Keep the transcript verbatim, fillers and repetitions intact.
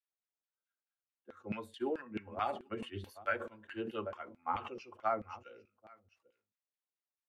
Der Kommission und dem Rat möchte ich zwei konkrete, pragmatische Fragen stellen.